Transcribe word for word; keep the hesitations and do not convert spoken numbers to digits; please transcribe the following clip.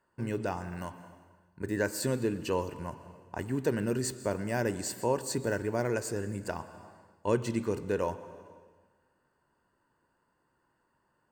mio danno. Meditazione del giorno. Aiutami a non risparmiare gli sforzi per arrivare alla serenità. Oggi ricorderò